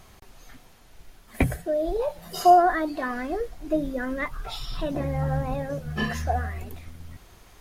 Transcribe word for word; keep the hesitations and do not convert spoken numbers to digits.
"Three for a dime," the young peddler cried.